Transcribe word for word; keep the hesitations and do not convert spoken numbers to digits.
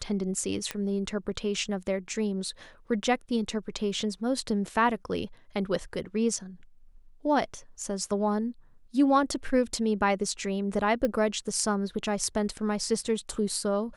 tendencies from the interpretation of their dreams reject the interpretations most emphatically, and with good reason. "What?" says the one. "You want to prove to me by this dream that I begrudge the sums which I spent for my sister's trousseau